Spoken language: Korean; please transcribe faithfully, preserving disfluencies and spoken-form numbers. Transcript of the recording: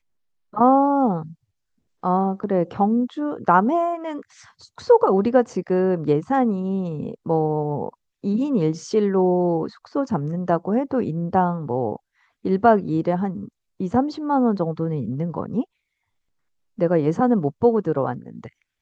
아. 아 그래. 경주 남해는 숙소가 우리가 지금 예산이 뭐 이 인 일 실로 숙소 잡는다고 해도 인당 뭐 일 박 이 일에 한 이삼십만 원 정도는 있는 거니? 내가 예산은 못 보고 들어왔는데.